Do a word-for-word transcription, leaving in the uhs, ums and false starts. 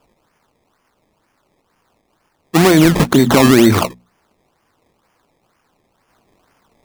Un movimiento espiritual de Dios.